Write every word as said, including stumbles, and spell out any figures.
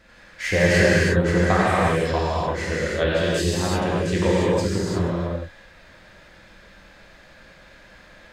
实验室或者是大学也好，或者是呃一些其他的这种机构有自主的